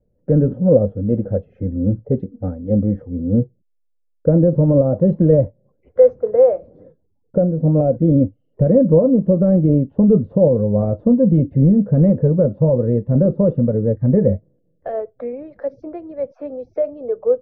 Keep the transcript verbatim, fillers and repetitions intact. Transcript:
근데 소말라서 내리 같이 쉬비 대직마 연주이 쉬비 근데 소말라 테스트레 테스트레 근데 소말라디 다른 조미 토단기 손도 소로와 손도디 뒤인 칸에 그거 소버리 단도 소심버리 왜 칸데래 어 뒤 같이 신댕이베 챙이 생이는 곧